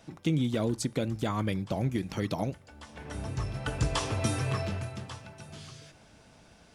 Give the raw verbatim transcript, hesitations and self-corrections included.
經已有接近廿名黨員退黨。